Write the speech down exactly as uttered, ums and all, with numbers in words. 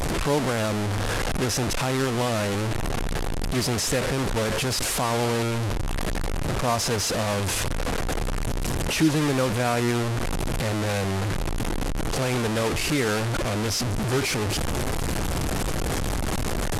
program this entire line using step input, just following the process of choosing the note value and then playing the note here on this virtual